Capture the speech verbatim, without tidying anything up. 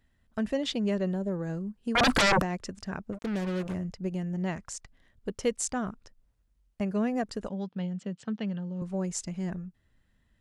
On finishing yet another row, he would have gone back to the top of the meadow again to begin the next, but Tit stopped, and going up to the old man said something in a low voice to him.